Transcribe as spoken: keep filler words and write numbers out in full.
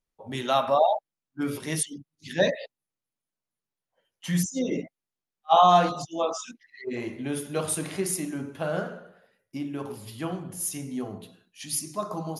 Mais là-bas, le vrai souvenir grec, tu sais, ah, ils ont un secret. Le- leur secret, c'est le pain et leur viande saignante. Je ne sais pas comment